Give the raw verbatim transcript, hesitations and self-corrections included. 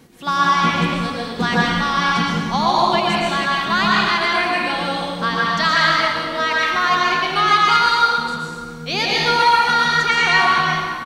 Fly, little black fly, always black fly, wherever you go. I'll die, little black fly, making my bones in the